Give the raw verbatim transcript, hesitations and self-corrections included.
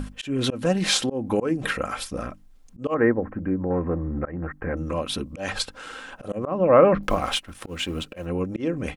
She was a very slow-going craft, that, not able to do more than nine or ten knots at best, and another hour passed before she was anywhere near me.